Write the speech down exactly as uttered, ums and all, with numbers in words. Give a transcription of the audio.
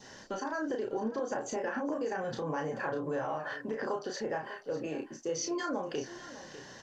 또 사람들이 온도 자체가 한국이랑은 좀 많이 다르고요. 근데 그것도 제가 여기 이제 십 년 넘게